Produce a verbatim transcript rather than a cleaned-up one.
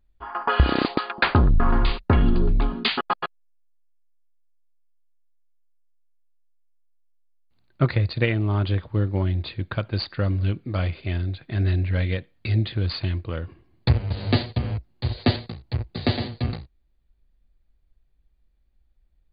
Okay, today in Logic we're going to cut this drum loop by hand and then drag it into a sampler.